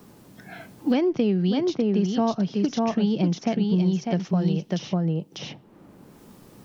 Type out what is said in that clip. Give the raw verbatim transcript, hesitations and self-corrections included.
When they reached, when they, they reached, saw a huge saw tree, a huge and sat beneath the foliage. The foliage.